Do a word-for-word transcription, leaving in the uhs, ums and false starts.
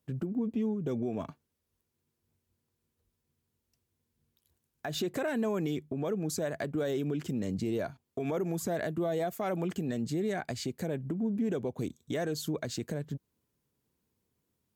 da dubu biyu da goma. A shekara nawa ne Umar Musa Yar'adua ya yi mulkin Najeriya? Umar Musa Yar'adua ya fara mulkin Najeriya a shekarar dubu biyu da bakwai, ya rasu a shekarar